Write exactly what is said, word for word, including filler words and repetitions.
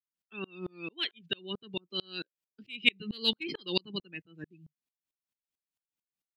Uh, what if the water bottle okay okay the, the location of the water bottle matters I think